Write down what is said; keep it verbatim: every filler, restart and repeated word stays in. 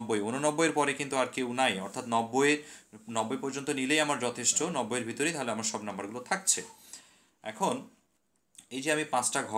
নব্বই উননব্বইয়ের পরে কিন্তু আর কেউ নাই, অর্থাৎ নব্বইয়ের নব্বই পর্যন্ত নিলেই আমার যথেষ্ট, নব্বইয়ের ভিতরেই তাহলে আমার সব নাম্বারগুলো থাকছে। এখন এই যে আমি পাঁচটা ঘর